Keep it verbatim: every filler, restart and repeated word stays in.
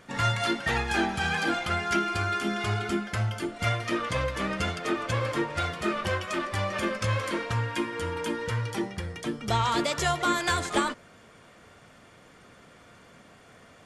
Bade çoban